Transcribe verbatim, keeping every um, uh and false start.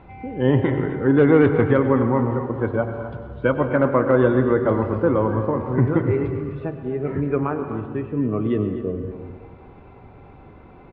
Eh, hoy le veo de especial buen humor, no sé por qué sea. Sea porque han aparcado ya el libro de Calvo Sotelo, a lo mejor. No, eh, he dormido mal y estoy somnoliento.